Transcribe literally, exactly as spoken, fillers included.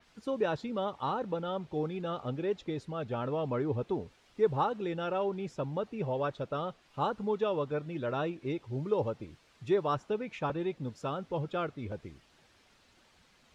ઓગણીસો બ્યાશીમાં આર બનામ કોનીના અંગ્રેજ કેસમાં જાણવા મળ્યું હતું કે ભાગ લેનારાઓની સંમતિ હોવા છતાં હાથમોજા વગરની લડાઈ એક હુમલો હતી, જે વાસ્તવિક શારીરિક નુકસાન પહોંચાડતી હતી.